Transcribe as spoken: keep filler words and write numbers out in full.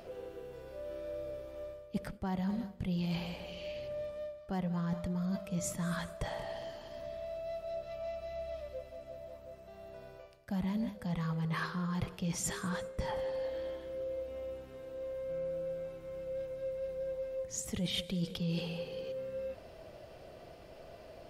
एक परम प्रिय परमात्मा के साथ करन करावनहार के साथ सृष्टि के